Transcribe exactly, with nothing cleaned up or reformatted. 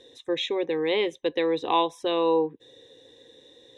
for sure there is, but there was also